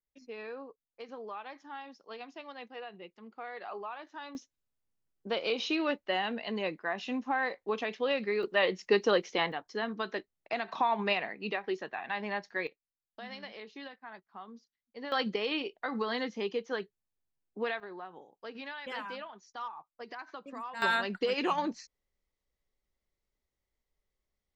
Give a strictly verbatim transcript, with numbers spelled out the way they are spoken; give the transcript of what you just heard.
too is a lot of times, like I'm saying, when they play that victim card, a lot of times the issue with them and the aggression part, which I totally agree with, that it's good to like stand up to them, but the in a calm manner. You definitely said that, and I think that's great. But I think Mm-hmm. the issue that kind of comes is that like they are willing to take it to like whatever level. Like you know what I mean? Like Yeah, they don't stop. Like that's the problem. Like they exactly. don't